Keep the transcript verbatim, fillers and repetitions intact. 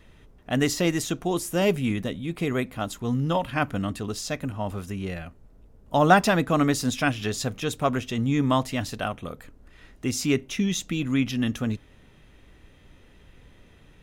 And they say this supports their view that U K rate cuts will not happen until the second half of the year. Our LATAM economists and strategists have just published a new multi-asset outlook. They see a two-speed region in twenty